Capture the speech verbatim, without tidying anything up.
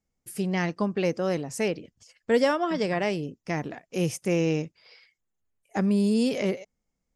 final completo de la serie. Pero ya vamos a llegar ahí, Carla. Este, a mí, eh,